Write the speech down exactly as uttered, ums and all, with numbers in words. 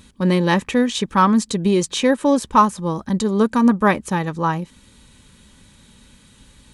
When they left her, she promised to be as cheerful as possible and to look on the bright side of life.